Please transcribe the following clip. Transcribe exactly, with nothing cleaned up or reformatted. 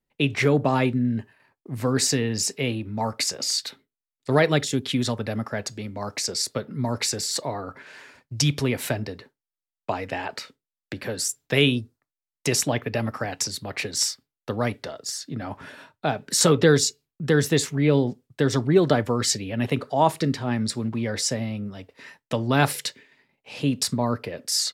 a Joe Biden versus a Marxist. The right likes to accuse all the Democrats of being Marxists, but Marxists are deeply offended by that because they dislike the Democrats as much as the right does, you know. Uh, so there's there's this real there's a real diversity, and I think oftentimes when we are saying like the left hates markets,